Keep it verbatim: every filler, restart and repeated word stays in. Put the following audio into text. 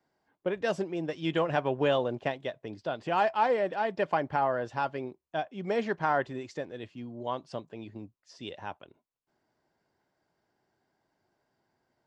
But it doesn't mean that you don't have a will and can't get things done. See, I I, I define power as having, uh, you measure power to the extent that if you want something, you can see it happen.